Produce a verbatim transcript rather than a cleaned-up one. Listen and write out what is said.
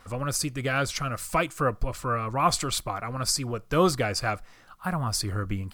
If I want to see the guys trying to fight for a for a roster spot, I want to see what those guys have. I don't want to see Herbie and